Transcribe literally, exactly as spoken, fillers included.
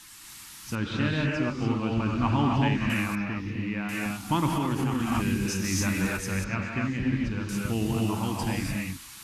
So shout out to all of us, the whole team on our team. The uh, Final Four is coming to sneeze out there, so our team, Paul and the whole team.